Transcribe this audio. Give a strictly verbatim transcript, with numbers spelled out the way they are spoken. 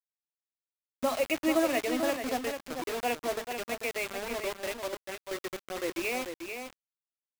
No, es que te digo la verdad, yo nunca le puse atención, yo nunca le puse atención, yo me quedé en uno, dos, tres, cuatro, cinco, yo no de diez,